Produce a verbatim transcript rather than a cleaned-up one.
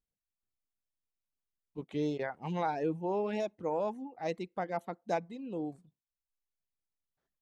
Porque, ah, vamos lá, eu vou, reprovo, aí tem que pagar a faculdade de novo.